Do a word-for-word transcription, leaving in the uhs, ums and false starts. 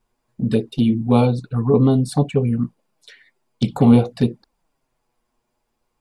that he was a Roman centurion. He converted